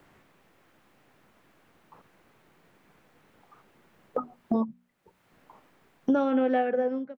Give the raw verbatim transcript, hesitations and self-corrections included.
No, no, no, la verdad nunca